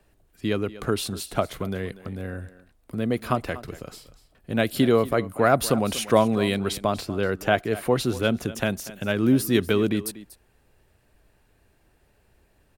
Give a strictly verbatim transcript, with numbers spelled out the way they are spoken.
the other person's touch when they when they're when they make contact with us. In Aikido, if I grab someone strongly in response to their attack, it forces them to tense, and I lose the ability to